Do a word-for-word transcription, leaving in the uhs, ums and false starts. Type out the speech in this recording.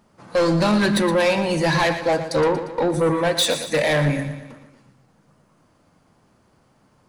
Although the terrain is a high plateau over much of the area.